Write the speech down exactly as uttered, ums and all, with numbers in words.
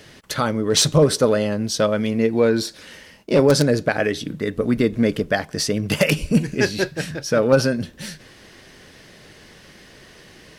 time we were supposed to land. So, I mean, it was, yeah, it wasn't as bad as you did, but we did make it back the same day. So it wasn't...